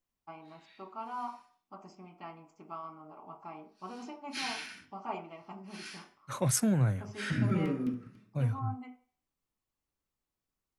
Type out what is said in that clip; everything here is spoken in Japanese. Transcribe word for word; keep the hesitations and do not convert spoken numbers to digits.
いな人から、私みたいに一番、なんだろう、若い、私が一番若いみたいな感じなんですよ。あ、そうなんや。年下うで、ん。はいはい。基本で、